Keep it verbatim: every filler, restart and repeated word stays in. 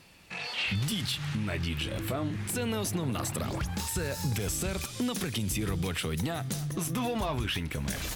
Діч на ді джей еф ем – це не основна страва. Це десерт наприкінці робочого дня з двома вишеньками.